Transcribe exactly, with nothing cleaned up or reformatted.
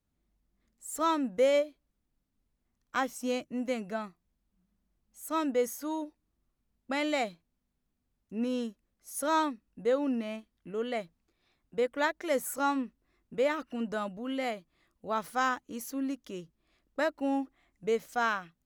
Sombe afiyen ndegan, sombesu kpenle ni sombewune lole, bekula sombe akun dan bule wafa isulike kpekun befa